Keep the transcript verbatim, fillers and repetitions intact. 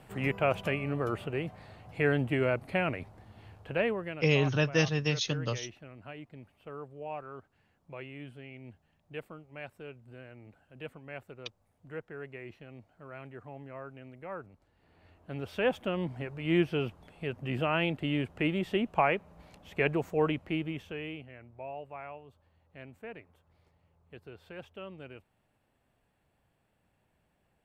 for Utah State University here in Juab County. Today we're going to talk about drip irrigation and how you can conserve water by using different methods and a different method of drip irrigation around your home yard and in the garden. And the system it uses is designed to use P V C pipe, Schedule forty P V C, and ball valves and fittings. It's a system that is